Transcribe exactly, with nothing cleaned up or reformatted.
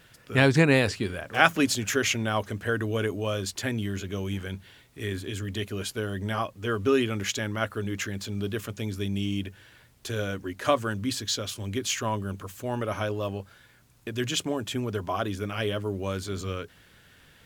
Yeah, I was going to ask you that. Athletes' nutrition now compared to what it was ten years ago even is is ridiculous. Their, now, their ability to understand macronutrients and the different things they need to recover and be successful and get stronger and perform at a high level, they're just more in tune with their bodies than I ever was as a